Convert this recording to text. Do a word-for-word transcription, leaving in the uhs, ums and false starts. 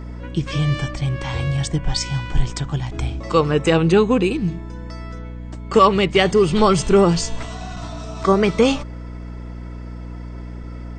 y ciento treinta años de pasión por el chocolate. Cómete a un yogurín. Cómete a tus monstruos. Cómete